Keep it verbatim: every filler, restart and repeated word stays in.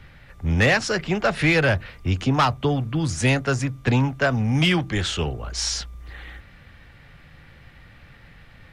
nessa quinta-feira e que matou duzentas e trinta mil pessoas.